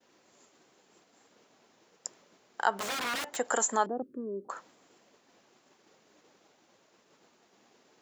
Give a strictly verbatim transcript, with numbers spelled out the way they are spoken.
Обзор матча Краснодар Паук.